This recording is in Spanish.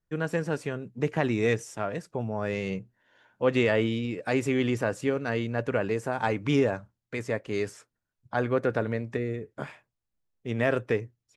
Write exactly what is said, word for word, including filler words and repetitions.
una sensación de calidez, ¿sabes? Como de, oye, hay, hay civilización, hay naturaleza, hay vida, pese a que es algo totalmente ah, inerte.